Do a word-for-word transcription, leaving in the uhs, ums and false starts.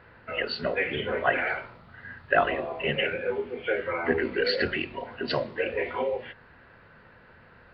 has no human life value in him to do this to people, his own people.